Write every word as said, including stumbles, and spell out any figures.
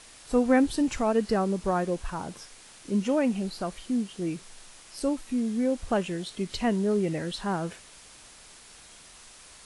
So Remsen trotted down the bridle paths, enjoying himself hugely. So few real pleasures do ten millionaires have.